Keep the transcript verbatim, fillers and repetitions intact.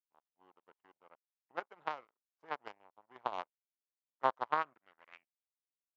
vad ordet betyder. Du vet den här sedvänjan som vi har, skaka hand med varandra.